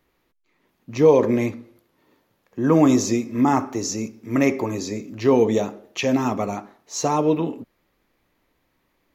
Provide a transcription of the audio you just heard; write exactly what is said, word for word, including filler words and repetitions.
Giorni: lunis, martis, mèrcoris, giòbia, tzenàbara, sàbudu.